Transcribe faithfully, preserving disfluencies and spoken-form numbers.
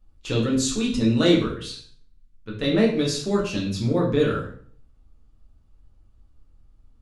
Children sweeten labors, but they make misfortunes more bitter.